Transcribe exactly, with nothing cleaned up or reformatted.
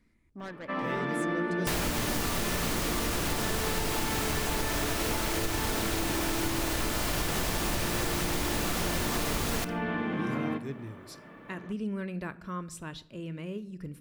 Margaret Bates lived We have good news. At leading learning dot com slash A M A, you can